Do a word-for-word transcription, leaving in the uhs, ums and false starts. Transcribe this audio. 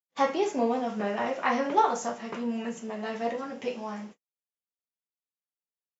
Happiest moment of my life I have a lot of happy moments in my life I don't want to pick one